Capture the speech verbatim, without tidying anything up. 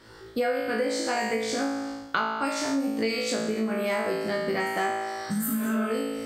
यावेळी प्रदेश कार्याध्यक्ष आप्पाशा म्हेत्रे, शब्बीर मणियार, वैजनाथ बिराजदार,